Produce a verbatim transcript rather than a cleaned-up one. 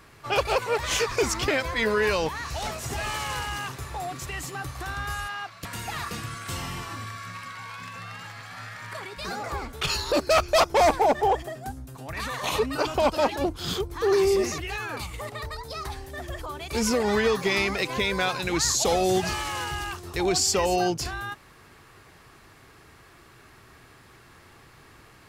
This can't be real. Please. This is a real game. It came out and it was sold. It was sold.